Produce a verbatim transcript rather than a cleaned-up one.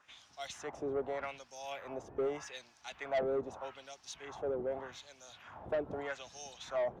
our sixes were getting on the ball in the space, and I think that really just opened up the space for the wingers and the front three as a whole. So